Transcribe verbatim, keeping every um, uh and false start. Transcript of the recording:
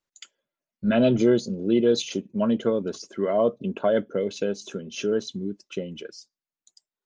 Managers and leaders should monitor this throughout the entire process to ensure smooth changes.